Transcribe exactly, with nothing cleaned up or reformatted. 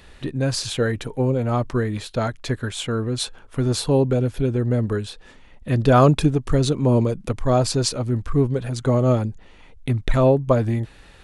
necessary to own and operate a stock ticker service for the sole benefit of their members, and down to the present moment the process of improvement has gone on, impelled by the